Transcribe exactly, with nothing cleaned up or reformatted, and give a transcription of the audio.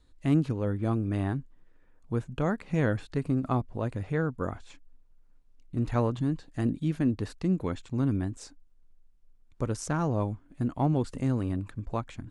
angular young man with dark hair sticking up like a hairbrush, intelligent and even distinguished lineaments, but a sallow and almost alien complexion.